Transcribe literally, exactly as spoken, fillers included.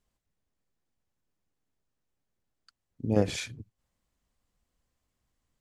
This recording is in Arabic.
ماشي.